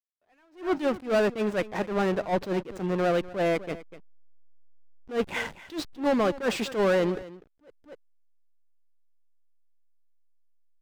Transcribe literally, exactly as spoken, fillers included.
And I was able to do a few other things, like I had to run into Ulta to get something really quick, and like just normal like grocery store and.